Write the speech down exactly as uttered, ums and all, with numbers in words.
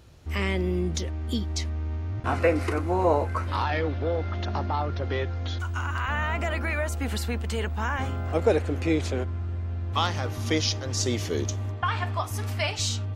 and eat. I've been for a walk. I walked about a bit. I got a great recipe for sweet potato pie. I've got a computer. I have fish and seafood. I have got some fish.